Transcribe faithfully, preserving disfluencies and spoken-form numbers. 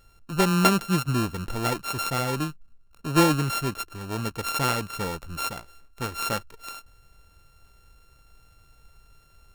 When monkeys move in polite society, William Shakespeare will make a sideshow of himself for a circus.